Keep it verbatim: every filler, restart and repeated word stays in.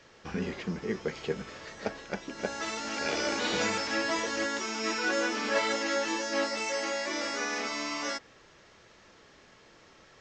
You can be wicked.